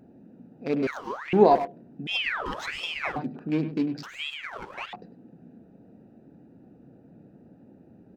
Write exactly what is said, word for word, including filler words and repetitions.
and it grew up by creating